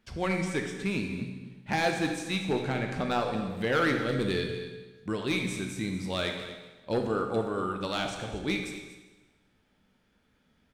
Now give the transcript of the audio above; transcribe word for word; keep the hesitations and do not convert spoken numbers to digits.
twenty sixteen has its sequel kind of come out in very limited release, it seems like, over over the last couple weeks.